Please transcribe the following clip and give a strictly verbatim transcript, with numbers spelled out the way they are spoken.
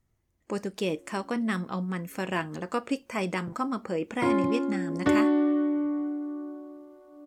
โปรตุเกสเขาก็นำเอามันฝรั่งแล้วก็พริกไทยดำเข้ามาเผยแพร่ในเวียดนามนะคะ